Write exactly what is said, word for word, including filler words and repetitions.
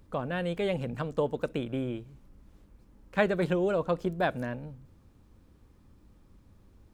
ก่อนหน้านี้ก็ยังเห็นทำตัวปกติดีใครจะไปรู้หรอกเขาคิดแบบนั้น